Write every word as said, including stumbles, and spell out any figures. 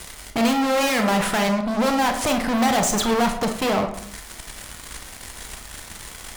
And in your ear, my friend, you will not think who met us as we left the field.